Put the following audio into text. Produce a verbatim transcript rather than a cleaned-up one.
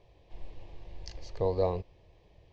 Scroll down.